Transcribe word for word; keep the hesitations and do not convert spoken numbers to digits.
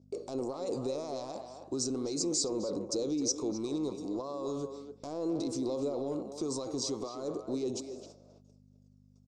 And right there was an amazing song by the Devies called Meaning of Love. And if you love that one, feels like it's your vibe, we are